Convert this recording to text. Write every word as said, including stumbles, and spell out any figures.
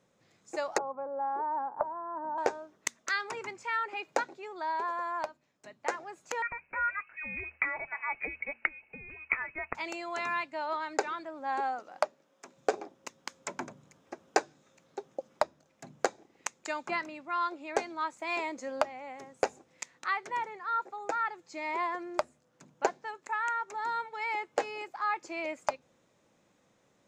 So over love, I'm leaving town, hey fuck you love, but that was too. Anywhere I go, I'm drawn to love. Don't get me wrong, here in Los Angeles, I've met an awful lot of gems, but the problem with these artistic